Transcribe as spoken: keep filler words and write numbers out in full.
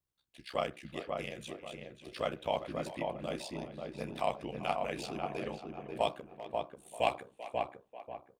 to try to get answers, to try to talk to these people nicely, and then talk to them not nicely when they don't fuck them, fuck them, fuck them, fuck them, fuck them.